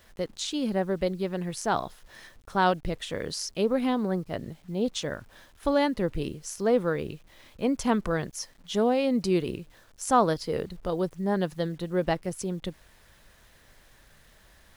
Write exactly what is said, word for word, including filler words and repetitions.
that she had ever been given herself. Cloud pictures, Abraham Lincoln, nature, philanthropy, slavery, intemperance, joy and duty, solitude, but with none of them did Rebecca seem to